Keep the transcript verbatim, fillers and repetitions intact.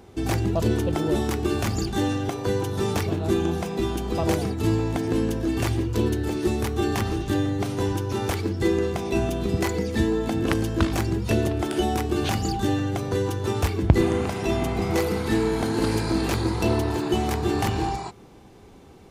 part kedua dalam paruan.